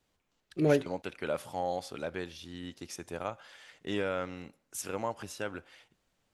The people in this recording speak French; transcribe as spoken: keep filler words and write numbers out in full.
Oui. justement peut-être que la France, la Belgique, et cetera. Et euh, c'est vraiment appréciable.